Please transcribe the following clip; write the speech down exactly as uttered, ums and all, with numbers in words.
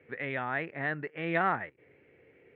A I and A I.